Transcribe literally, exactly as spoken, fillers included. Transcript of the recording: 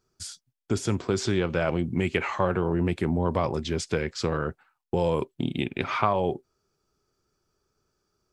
the simplicity of that. We make it harder, or we make it more about logistics, or, well, how